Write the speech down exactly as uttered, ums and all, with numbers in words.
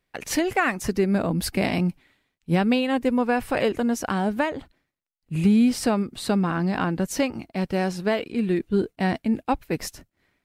tilgang til det med omskæring. Jeg mener, det må være forældrenes eget valg. Ligesom så mange andre ting er deres valg i løbet af en opvækst.